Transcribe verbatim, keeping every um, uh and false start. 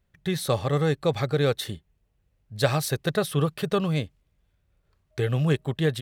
ଟି ସହରର ଏକ ଭାଗରେ ଅଛି, ଯାହା ସେତେଟା ସୁରକ୍ଷିତ ନୁହେଁ, ତେଣୁ ମୁଁ ଏକୁଟିଆ ଯି